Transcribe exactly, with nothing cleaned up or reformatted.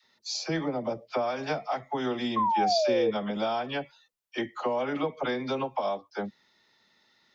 Segue una battaglia a cui Olimpia, Sena, Melania e Corilo prendono parte.